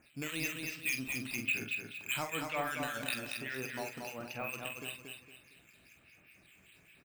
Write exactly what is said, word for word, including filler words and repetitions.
millions of students and teachers, Howard Gardner and a theory of multiple intelligence.